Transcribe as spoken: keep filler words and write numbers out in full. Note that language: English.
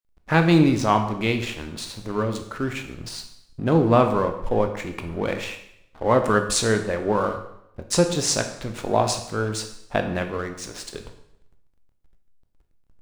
Having these obligations to the Rosicrucians, no lover of poetry can wish, however absurd they were, that such a sect of philosophers had never existed.